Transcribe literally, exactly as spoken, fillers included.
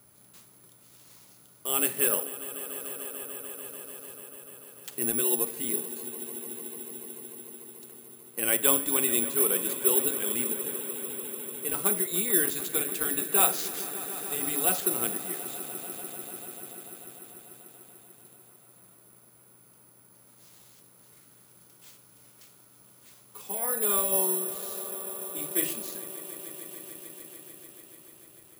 On a hill, in the middle of a field. And I don't do anything to it. I just build it and I leave it there. In a hundred years, it's going to turn to dust. Maybe less than a hundred years. Carnot's efficiency